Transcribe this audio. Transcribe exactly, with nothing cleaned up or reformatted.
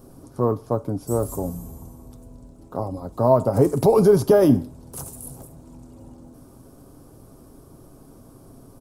Full fucking circle. Oh my god, I hate the buttons of this game!